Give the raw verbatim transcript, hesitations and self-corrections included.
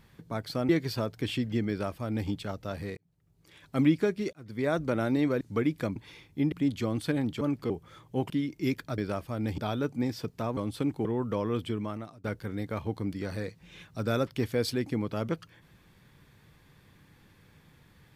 पाकिस्तान के साथ कशीदगी में इजाफा नहीं चाहता है। अमेरिका की अद्वियात बनाने वाली बड़ी company indie Johnson and Johnson को की एक इजाफा नहीं। अदालत ने सत्तावन जॉनसन को करोड़ डॉलर जुर्माना अदा करने का हुक्म दिया है। अदालत के फैसले के मुताबिक